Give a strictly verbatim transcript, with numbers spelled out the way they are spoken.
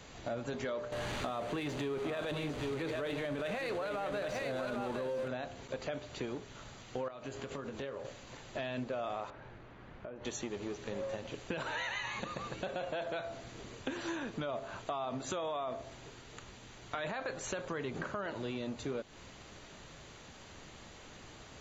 That was a joke. Uh, please do. If you have any, do just raise your hand and be like, hey, what about this? Hey, what about this? And we'll go over that. Attempt to. Or I'll just defer to Daryl. And uh, I would just see that he was paying attention. No. Um, so uh, I have it separated currently into a